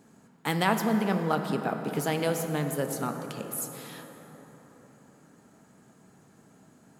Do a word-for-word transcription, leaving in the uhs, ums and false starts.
And that's one thing I'm lucky about, because I know sometimes that's not the case.